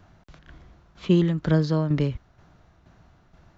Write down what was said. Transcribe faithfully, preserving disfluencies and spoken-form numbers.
фильм про зомби